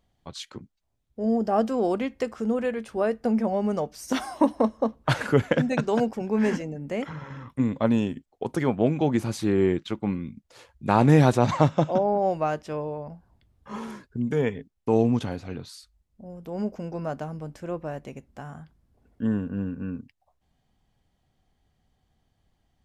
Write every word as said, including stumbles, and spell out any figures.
아, 지금. 오, 나도 어릴 때 그 노래를 좋아했던 경험은 없어. 아, 그래? 근데 너무 궁금해지는데? 응, 아니, 어떻게 보면 원곡이 사실 조금 난해하잖아. 어, 맞아. 근데 너무 잘 살렸어. 어, 너무 궁금하다. 한번 들어봐야 되겠다. 응, 응, 응.